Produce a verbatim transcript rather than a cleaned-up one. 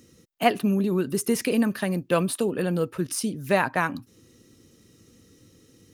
alt muligt ud. Hvis det skal ind omkring en domstol eller noget politi hver gang